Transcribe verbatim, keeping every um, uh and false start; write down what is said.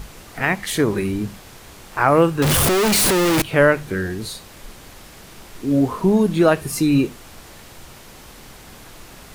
actually, out of the Toy Story characters, who would you like to see